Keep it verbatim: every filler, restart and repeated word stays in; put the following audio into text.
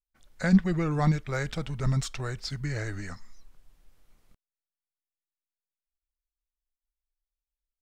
and we will run it later to demonstrate the behavior.